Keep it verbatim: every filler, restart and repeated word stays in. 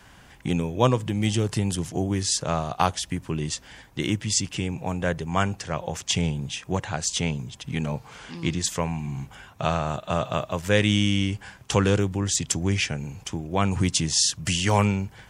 You know, one of the major things we've always uh, asked people is the A P C came under the mantra of change. What has changed? You know, mm. it is from uh, a, a very tolerable situation to one which is beyond